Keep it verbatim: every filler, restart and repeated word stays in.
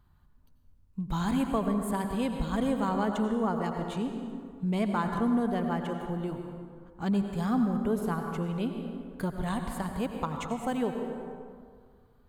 ભારે પવન સાથે ભારે વાવાઝોડું આવ્યા પછી મેં બાથરૂમનો દરવાજો ખોલ્યો અને ત્યાં મોટો સાપ જોઈને ગભરાટ સાથે પાછો ફર્યો.